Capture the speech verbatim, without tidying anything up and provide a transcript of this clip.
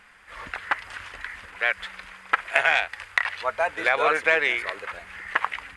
That what are these laboratory all the time?